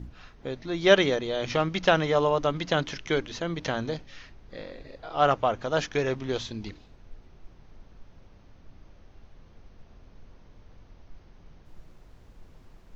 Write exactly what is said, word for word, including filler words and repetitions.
Evet, yarı yarı yani. Şu an bir tane Yalova'dan bir tane Türk gördüysen bir tane de e, Arap arkadaş görebiliyorsun diyeyim.